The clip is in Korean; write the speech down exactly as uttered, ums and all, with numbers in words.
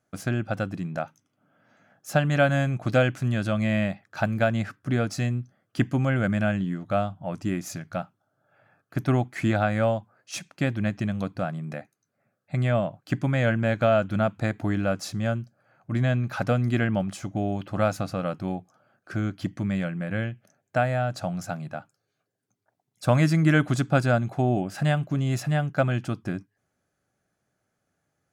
것을 받아들인다. 삶이라는 고달픈 여정에 간간히 흩뿌려진 기쁨을 외면할 이유가 어디에 있을까? 그토록 귀하여 쉽게 눈에 띄는 것도 아닌데 행여 기쁨의 열매가 눈앞에 보일라 치면 우리는 가던 길을 멈추고 돌아서서라도 그 기쁨의 열매를 따야 정상이다. 정해진 길을 고집하지 않고 사냥꾼이 사냥감을 쫓듯